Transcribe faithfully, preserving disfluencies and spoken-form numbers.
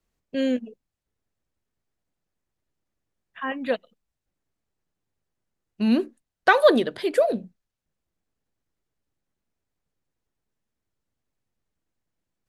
嗯，看着，嗯，当做你的配重。